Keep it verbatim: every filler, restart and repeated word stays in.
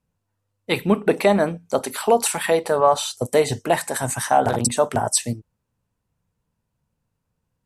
Ik moet bekennen dat ik glad vergeten was dat deze plechtige vergadering zou plaatsvinden.